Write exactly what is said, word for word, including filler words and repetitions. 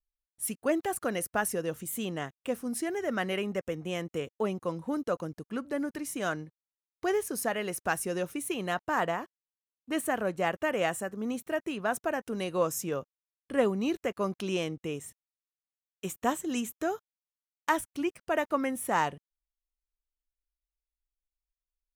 Si cuentas con espacio de oficina que funcione de manera independiente o en conjunto con tu club de nutrición, puedes usar el espacio de oficina para desarrollar tareas administrativas para tu negocio, reunirte con clientes. ¿Estás listo? Haz clic para comenzar.